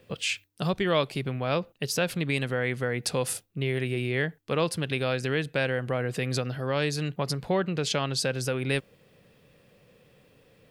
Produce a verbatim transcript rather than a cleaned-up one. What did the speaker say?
much. I hope you're all keeping well. It's definitely been a very, very tough nearly a year. But ultimately, guys, there is better and brighter things on the horizon. What's important, as Sean has said, is that we live